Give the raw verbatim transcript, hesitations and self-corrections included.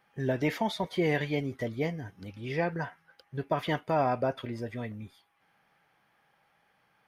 La défense anti-aérienne italienne, négligeable, ne parvient pas à abattre les avions ennemis.